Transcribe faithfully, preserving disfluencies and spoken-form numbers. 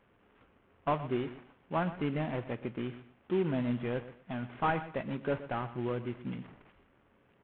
Of this, one senior executive, two managers, and five technical staff were dismissed.